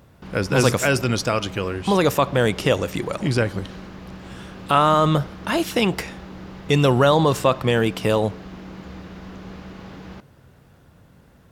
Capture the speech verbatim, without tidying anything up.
As, as, like a, as the nostalgia killers. Almost like a fuck, marry, kill, if you will. Exactly. Um, I think in the realm of fuck, marry, kill,